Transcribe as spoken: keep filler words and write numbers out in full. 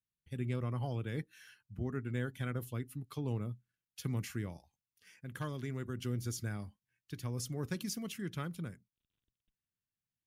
heading out on a holiday, boarded an Air Canada flight from Kelowna to Montreal. And Carla Lienweber joins us now to tell us more. Thank you so much for your time tonight.